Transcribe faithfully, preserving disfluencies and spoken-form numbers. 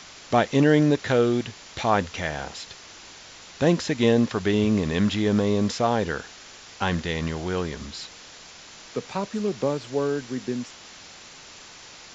by entering the code PODCAST. Thanks again for being an M G M A Insider. I'm Daniel Williams. The popular buzzword we've been